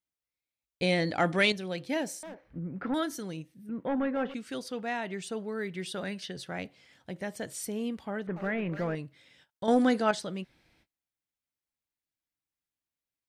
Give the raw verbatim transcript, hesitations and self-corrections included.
And our brains are like, yes, constantly. Oh my gosh, you feel so bad. You're so worried. You're so anxious, right? Like that's that same part of the brain going, oh my gosh, let me